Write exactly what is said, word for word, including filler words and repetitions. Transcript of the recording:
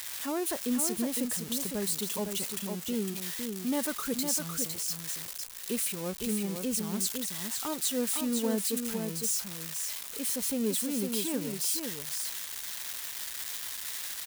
However insignificant, However insignificant the boasted object, object may, be, may be, never criticise it. it. If your opinion, if your is, opinion asked, is asked, answer a few, answer words, a few of words of praise. If the thing is if really, thing curious, is really curious